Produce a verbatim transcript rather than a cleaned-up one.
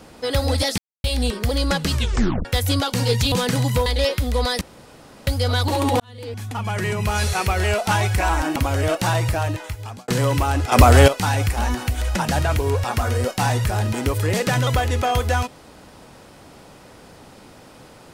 Wena muja shini muni mapiti tasimba kungeji mandugu vone ngoma nge makuru wale. I'm a real man, I'm a real icon, I'm a real icon. I'm a real man, I'm a real icon. Another boo, I'm a real icon. Me no afraid that nobody bow down.